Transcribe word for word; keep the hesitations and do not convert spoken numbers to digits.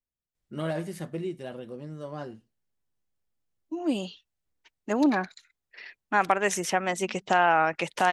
No la viste esa peli, te la recomiendo mal. Uy, de una. No, aparte si ya me decís que está, que está